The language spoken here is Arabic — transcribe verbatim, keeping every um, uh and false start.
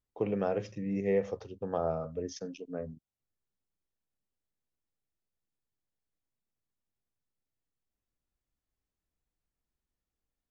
كل معرفتي بيه هي فترته مع باريس سان جيرمان.